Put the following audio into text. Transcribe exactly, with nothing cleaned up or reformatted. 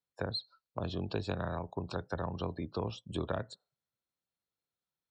La Junta General contractarà uns auditors jurats